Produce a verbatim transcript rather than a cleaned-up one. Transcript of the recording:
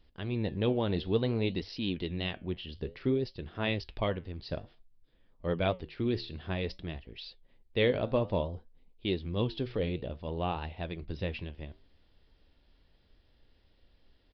I mean that no one is willingly deceived in that which is the truest and highest part of himself, or about the truest and highest matters. There, above all, he is most afraid of a lie having possession of him.